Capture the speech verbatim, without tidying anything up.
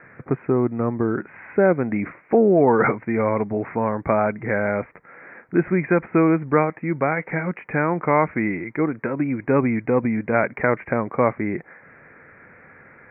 Episode number seventy-four of the Audible Farm Podcast. This week's episode is brought to you by Couchtown Coffee. Go to w w w dot couchtown coffee